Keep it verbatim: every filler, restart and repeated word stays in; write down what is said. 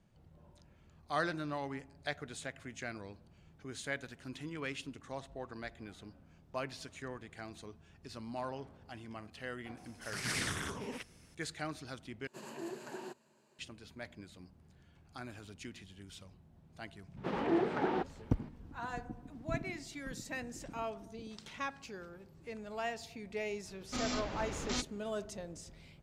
Ireland and Norway echoed the Secretary-General, who has said that the continuation of the cross-border mechanism by the Security Council is a moral and humanitarian imperative. This Council has the ability of this mechanism, and it has a duty to do so. Thank you. Uh, what is your sense of the capture in the last few days of several ISIS militants